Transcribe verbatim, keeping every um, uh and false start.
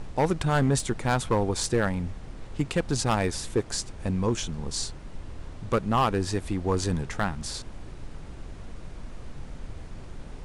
All the time Mister Caswell was staring, he kept his eyes fixed and motionless, but not as if he was in a trance.